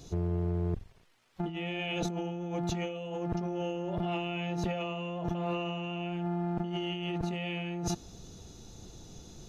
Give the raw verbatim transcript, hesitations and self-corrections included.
耶稣救助爱小孩，一见